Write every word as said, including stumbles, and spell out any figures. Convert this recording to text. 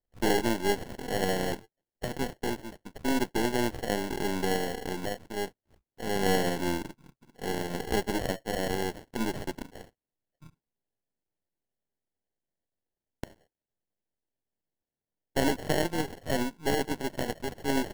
creating this uh, separate spaces between the buildings and in the uh, natural um, uh, urban areas in the city. An example, and many people kind of different